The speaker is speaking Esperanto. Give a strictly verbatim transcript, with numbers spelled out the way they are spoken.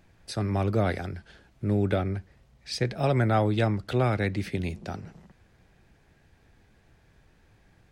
son malgajan, nudan, sed almenaŭ jam klare difinitan.